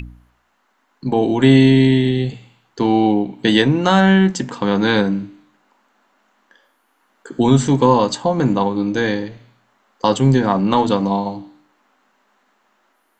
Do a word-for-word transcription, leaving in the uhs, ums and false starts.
뭐 우리도 옛날 집 가면은 그 온수가 처음엔 나오는데 나중 되면 안 나오잖아.